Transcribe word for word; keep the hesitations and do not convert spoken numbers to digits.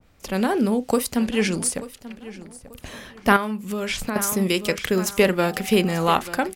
страна, но кофе там прижился. Там в шестнадцатом веке открылась первая кофейная лавка.